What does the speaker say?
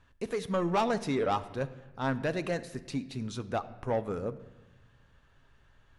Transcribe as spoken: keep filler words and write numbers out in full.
If it's morality you're after, I'm dead against the teachings of that proverb.